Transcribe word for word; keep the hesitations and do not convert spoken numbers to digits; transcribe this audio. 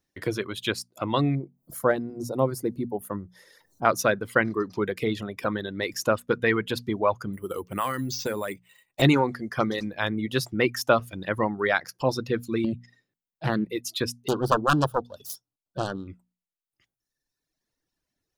because it was just among friends, and obviously people from outside the friend group would occasionally come in and make stuff, but they would just be welcomed with open arms. So like anyone can come in and you just make stuff and everyone reacts positively. And it's just, it was a wonderful place. Um,